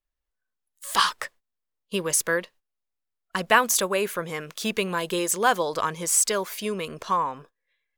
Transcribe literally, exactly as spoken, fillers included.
"Fuck," he whispered. I bounced away from him, keeping my gaze leveled on his still fuming palm.